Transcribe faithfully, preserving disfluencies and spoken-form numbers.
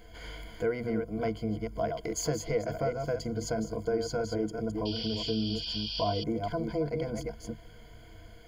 They're even making, like it says here, a further thirteen percent of those surveyed in the poll commissioned by the Campaign Against